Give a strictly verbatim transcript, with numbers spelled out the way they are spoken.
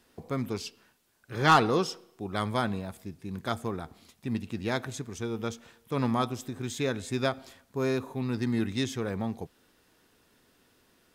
Ο πέμπτος Γάλλος, που λαμβάνει αυτή την καθόλα τιμητική διάκριση, προσθέτοντας το όνομά του στη χρυσή αλυσίδα που έχουν δημιουργήσει ο Ραϊμόν Κοπ.